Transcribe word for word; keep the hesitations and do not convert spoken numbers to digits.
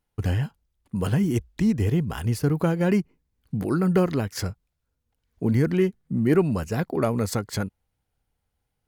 उदय, मलाई यति धेरै मानिसहरूका अगाडि बोल्न डर लाग्छ। उनीहरूले मेरो मजाक उडाउन सक्छन्।